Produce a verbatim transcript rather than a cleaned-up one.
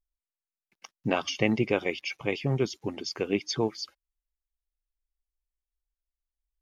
Nach ständiger Rechtsprechung des Bundesgerichtshofs